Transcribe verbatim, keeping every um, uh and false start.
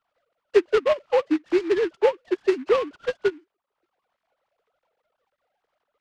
It's about forty-two minutes walk to Saint John's Prison.